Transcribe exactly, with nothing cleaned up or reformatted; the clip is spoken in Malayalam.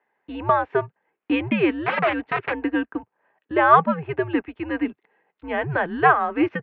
ഈ മാസം എന്റെ എല്ലാ മ്യൂച്വൽ ഫണ്ടുകൾക്കും ലാഭവിഹിതം ലഭിക്കുന്നതിൽ ഞാൻ നല്ല ആവേശ